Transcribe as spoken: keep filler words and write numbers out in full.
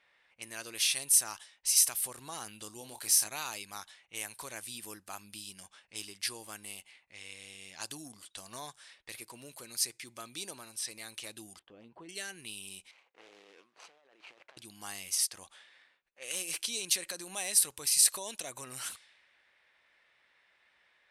E nell'adolescenza si sta formando l'uomo che sarai, ma è ancora vivo il bambino e il giovane eh, adulto, no? Perché comunque non sei più bambino, ma non sei neanche adulto. E in quegli anni eh, sei alla ricerca di un maestro. E chi è in cerca di un maestro poi si scontra con